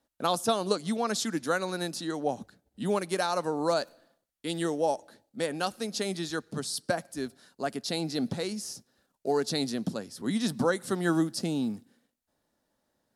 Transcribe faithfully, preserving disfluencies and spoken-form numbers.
And I was telling him, look, you want to shoot adrenaline into your walk. You want to get out of a rut in your walk. Man, nothing changes your perspective like a change in pace or a change in place, where you just break from your routine